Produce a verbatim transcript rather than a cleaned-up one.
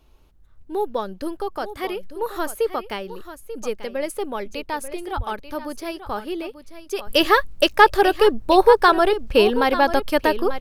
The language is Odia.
ମୋ ବନ୍ଧୁଙ୍କ କଥାରେ ମୁଁ ହସିପକାଇଲି, ଯେତେବେଳେ ସେ ମଲ୍ଟିଟାସ୍କିଂର ଅର୍ଥ ବୁଝାଇ କହିଲେ ଯେ ଏହା ଏକାଥରକେ ବହୁ କାମରେ ଫେଲ୍ ମାରିବା ଦକ୍ଷତାକୁ